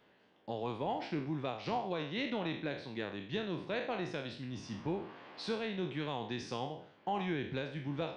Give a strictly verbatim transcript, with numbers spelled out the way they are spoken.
En revanche, le boulevard Jean Royer, dont les plaques sont gardées bien au frais par les services municipaux, serait inauguré en décembre, en lieu et place du boulevard